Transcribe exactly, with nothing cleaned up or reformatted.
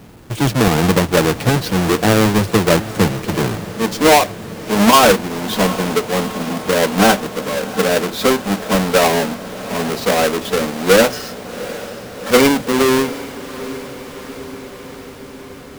his mind about whether canceling the error was the right thing to do. It's not, in my view, something that one can be dogmatic about, but I would certainly come down on the side of saying yes, painfully,